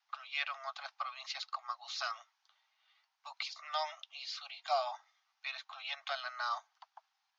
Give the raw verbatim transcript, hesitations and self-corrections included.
incluyeron otras provincias como Agusan, Bukidnon y Surigao, pero excluyendo a Lanao.